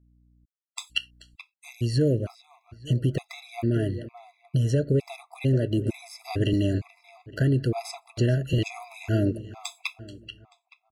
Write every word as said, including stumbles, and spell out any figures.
Eizooba empita y'amaani neza kuba kurenga diguri abiri n'emwe kandi nitubaasa kugira enjura mpango.